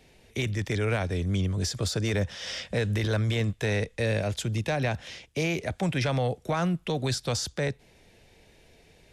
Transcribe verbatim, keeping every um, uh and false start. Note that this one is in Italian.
e deteriorate, il minimo che si possa dire, eh, dell'ambiente eh, al sud Italia, e appunto diciamo quanto questo aspetto